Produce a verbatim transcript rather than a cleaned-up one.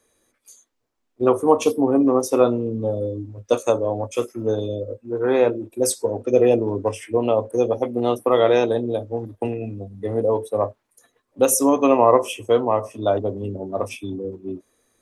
لو في ماتشات مهمة مثلا، المنتخب أو ماتشات ل- للريال الكلاسيكو أو كده، ريال وبرشلونة أو كده، بحب إن أنا أتفرج عليها لأن لعبهم بيكون جميل أوي بصراحة. بس برضه أنا معرفش فاهم، معرفش اللعيبة مين أو معرفش